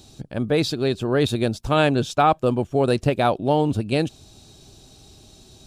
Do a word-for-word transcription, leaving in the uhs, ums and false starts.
And basically, it's a race against time to stop them before they take out loans against you.